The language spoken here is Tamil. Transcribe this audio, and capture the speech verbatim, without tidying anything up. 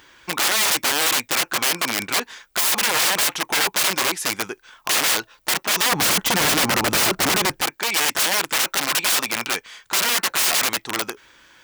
காவிரி தண்ணீரை திறக்க வேண்டும் என்று காவிரி ஒழுங்காற்று குழு பரிந்துரை செய்தது. ஆனால் தற்போது வறட்சி நிலவி வருவதால் தமிழகத்திற்கு இனி தண்ணீர் திறக்க முடியாது என்று கர்நாடகா அறிவித்துள்ளது.